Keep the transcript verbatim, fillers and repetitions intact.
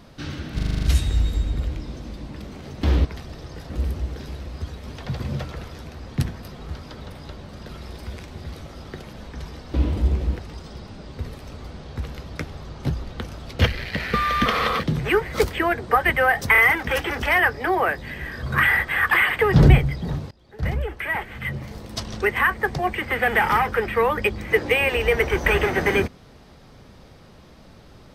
Bargadoor and taken care of Noor. I have to admit, I'm very impressed. With half the fortresses under our control, it's severely limited Pagan's ability.